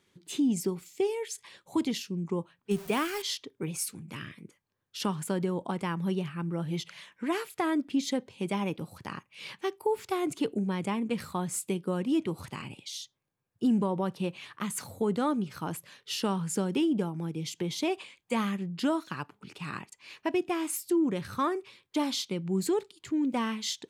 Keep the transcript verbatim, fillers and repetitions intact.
تیز و فرز خودشون رو به دشت رسوندند. شاهزاده و آدمهای همراهش رفتند پیش پدر دختر و گفتند که اومدن به خواستگاری دخترش. این بابا که از خدا میخواست شاهزاده‌ای دامادش بشه در جا قبول کرد و به دستور خان جشن بزرگی تون دشت